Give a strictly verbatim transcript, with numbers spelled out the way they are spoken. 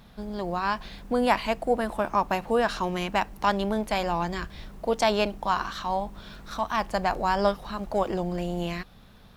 หรือว่ามึงอยากให้กูเป็นคนออกไปพูดกับเขาไหมแบบตอนนี้มึงใจร้อนอ่ะกูใจเย็นกว่าเขาเขาอาจจะแบบว่าลดความโกรธลงอะไรเงี้ย